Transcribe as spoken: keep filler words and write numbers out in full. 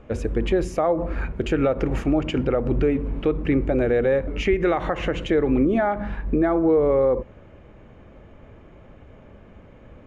S P C sau cel de la Târgu Frumos, cel de la Budăi, tot prin P N R R. Cei de la H H C România ne-au